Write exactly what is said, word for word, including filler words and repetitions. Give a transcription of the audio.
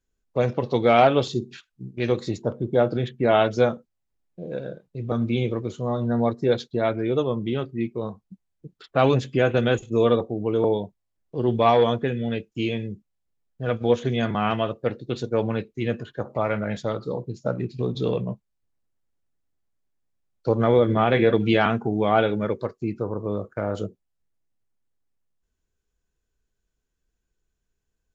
Qua in Portogallo si- vedo che si sta più che altro in spiaggia, eh, i bambini proprio sono innamorati della spiaggia. Io da bambino ti dico, stavo in spiaggia mezz'ora, dopo volevo, rubavo anche le monetine nella borsa di mia mamma, dappertutto cercavo monetine per scappare, andare in sala giochi, stare lì tutto il giorno. Tornavo dal mare che ero bianco, uguale come ero partito proprio da casa.